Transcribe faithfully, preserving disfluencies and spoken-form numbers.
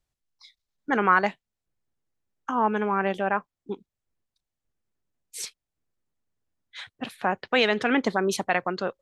Meno male. Oh, meno male allora. Mm, sì, perfetto. Poi eventualmente fammi sapere quanto